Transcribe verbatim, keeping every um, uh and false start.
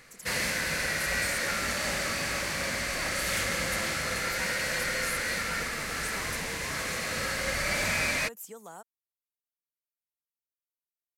You'll love.